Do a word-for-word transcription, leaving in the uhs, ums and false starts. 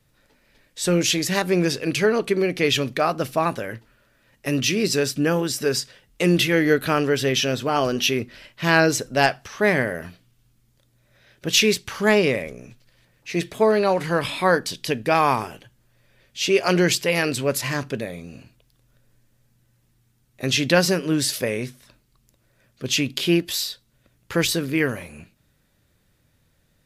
So she's having this internal communication with God the Father, and Jesus knows this interior conversation as well, and she has that prayer. But she's praying. She's pouring out her heart to God. She understands what's happening. And she doesn't lose faith, but she keeps persevering.